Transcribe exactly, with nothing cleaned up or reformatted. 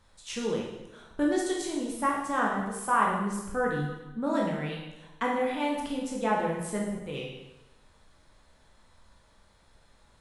Truly. But Mister Toomey sat down at the side of Miss Purdy, millinery, and their hands came together in sympathy.